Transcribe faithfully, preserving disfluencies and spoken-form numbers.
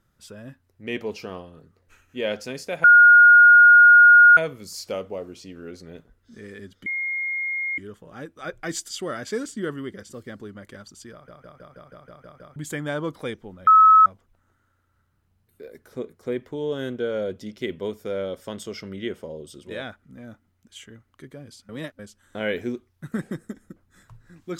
Say? Mapletron. Yeah, it's nice to have, have a stud wide receiver, isn't it? It's beautiful. I, I, I swear, I say this to you every week. I still can't believe Metcalf's the Seahawks. I'll be saying that about Claypool next. Claypool and uh, D K, both uh, fun social media follows as well. Yeah, yeah, that's true. Good guys. I mean, anyways. All right, who looks